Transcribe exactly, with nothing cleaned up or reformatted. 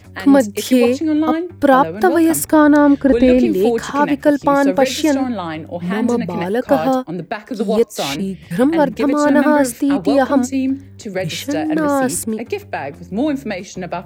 मध्ये अप्राप्तवयस्कानां कृते लेखाविकल्पान् पश्यन् मम बालकः यत् शीघ्रं वर्धमानः अस्ति इति अहं विषण्णा अस्मि।